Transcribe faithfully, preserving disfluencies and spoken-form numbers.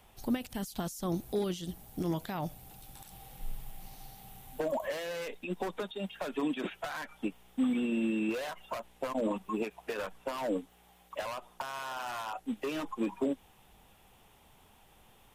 Como é que está a situação hoje no local? Bom, é importante a gente fazer um destaque que essa ação de recuperação, ela está dentro de um